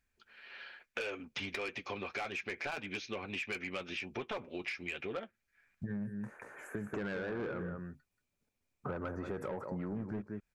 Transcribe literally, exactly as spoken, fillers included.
Ähm, die Leute kommen doch gar nicht mehr klar. Die wissen doch nicht mehr, wie man sich ein Butterbrot schmiert, oder? Ich finde generell, ähm, wenn man sich jetzt auch die Jugendlichen